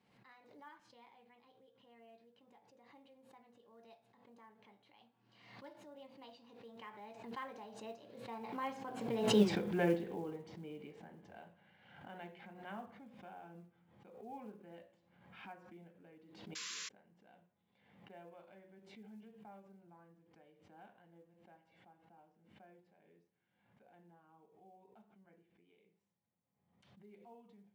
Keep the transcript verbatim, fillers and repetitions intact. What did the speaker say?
And last year, over an eight-week period, we conducted one hundred seventy audits up and down the country. Once all the information had been gathered and validated, it was then my responsibility to upload it all into Media Centre. And I can now confirm that all of it has been uploaded to Media Centre. There were over two hundred thousand lines of data and over thirty-five thousand photos that are now all up and ready for use. The old information